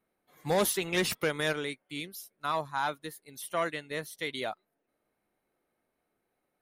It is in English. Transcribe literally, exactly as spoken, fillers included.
Most English Premier League teams now have this installed in their stadia.